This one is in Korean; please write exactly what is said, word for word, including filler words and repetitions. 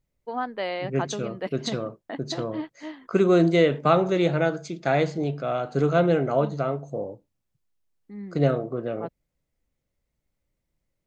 궁금한데, 그렇죠, 가족인데. 그렇죠, 그렇죠. 그리고 이제 방들이 하나씩 다 했으니까 들어가면 음, 나오지도 않고 음, 그냥 그냥 맞,